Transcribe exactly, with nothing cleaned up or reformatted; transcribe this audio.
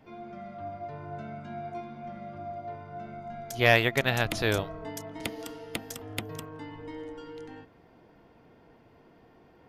Yeah, you're gonna have to.